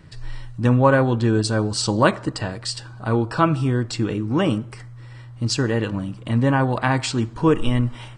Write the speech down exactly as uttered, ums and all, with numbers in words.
then what I will do is I will select the text, I will come here to a link, insert edit link, and then I will actually put in